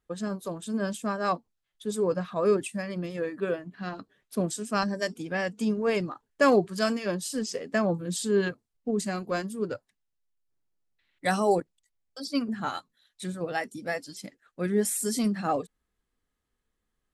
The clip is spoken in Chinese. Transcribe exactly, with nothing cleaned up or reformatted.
我上总是能刷到，就是我的好友圈里面有一个人，他总是发他在迪拜的定位嘛，但我不知道那个人是谁，但我们是互相关注的。然后我私信他，就是我来迪拜之前，我就私信他，我